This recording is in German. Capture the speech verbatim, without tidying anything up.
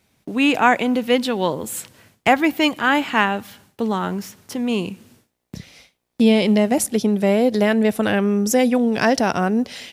We are individuals. Everything I have belongs to me. Hier in der westlichen Welt lernen wir von einem sehr jungen Alter an,